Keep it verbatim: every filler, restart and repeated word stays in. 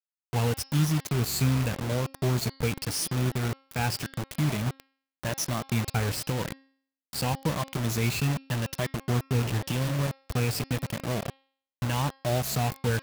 While it's easy to assume that more cores equate to smoother, faster computing, that's not the entire story. Software optimization and the type of workload you're dealing with play a significant role. Not all software